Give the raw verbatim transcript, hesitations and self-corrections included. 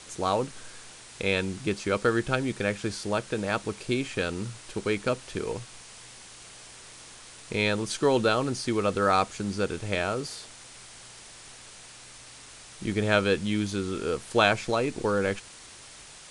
It's loud and gets you up every time. You can actually select an application to wake up to. And let's scroll down and see what other options that it has. You can have it use as a flashlight, where it actually